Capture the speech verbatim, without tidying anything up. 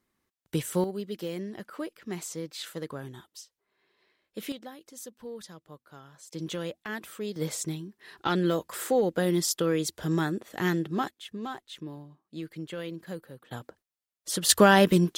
Before we begin, a quick message for the grown-ups. If you'd like to support our podcast, enjoy ad-free listening, unlock four bonus stories per month, and much, much more, you can join Coco Club. Subscribe in